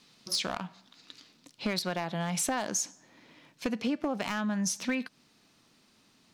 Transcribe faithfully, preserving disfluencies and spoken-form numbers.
straw. Here's what Adonai says. For the people of Ammon's three